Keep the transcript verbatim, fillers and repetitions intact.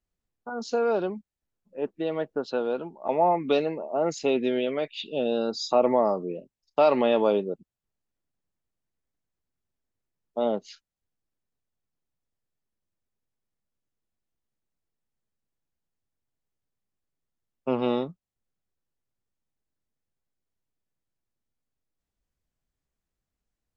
Ben severim. Etli yemek de severim. Ama benim en sevdiğim yemek e, sarma abi ya. Sarmaya bayılırım. Evet. Hı hı.